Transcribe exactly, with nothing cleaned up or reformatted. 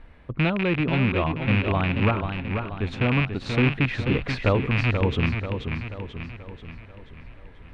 But now Lady Ongar, in blind wrath, determined that Sophie should be expelled from her bosom.